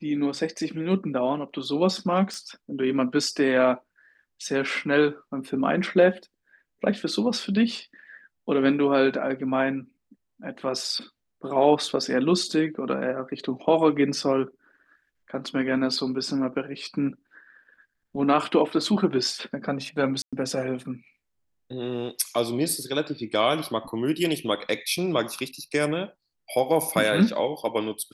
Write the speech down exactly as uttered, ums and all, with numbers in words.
die nur sechzig Minuten dauern, ob du sowas magst, wenn du jemand bist, der sehr schnell beim Film einschläft. Vielleicht für sowas für dich. Oder wenn du halt allgemein etwas brauchst, was eher lustig oder eher Richtung Horror gehen soll, kannst du mir gerne so ein bisschen mal berichten, wonach du auf der Suche bist. Dann kann ich dir ein bisschen besser helfen. Mm, Also mir ist es relativ egal. Ich mag Komödien, ich mag Action, mag ich richtig gerne. Horror feiere ich Mhm. auch, aber nur zu